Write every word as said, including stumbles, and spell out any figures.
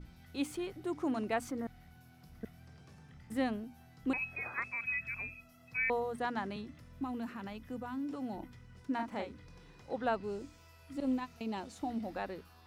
एसे दुखु मोनगासिनो। जों जानानै मावनो हानाय गोबां दङ, नाथाय अब्लाबो जों नांलायना सम हगारो।